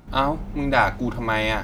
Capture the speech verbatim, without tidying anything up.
เอ้ามึงด่ากูทำไมอ่ะ